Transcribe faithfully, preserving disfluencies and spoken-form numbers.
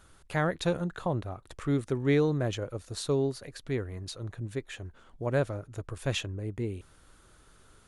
Character and conduct prove the real measure of the soul's experience and conviction, whatever the profession may be.